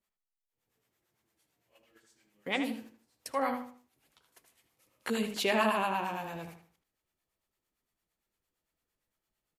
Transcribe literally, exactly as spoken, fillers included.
Remy, twirl. Good job.